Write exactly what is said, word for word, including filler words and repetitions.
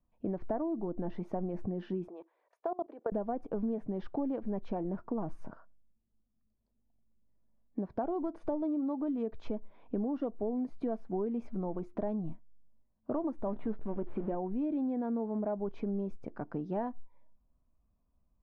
И на второй год нашей совместной жизни стала преподавать в местной школе в начальных классах. На второй год стало немного легче, и мы уже полностью освоились в новой стране. Рома стал чувствовать себя увереннее на новом рабочем месте, как и я.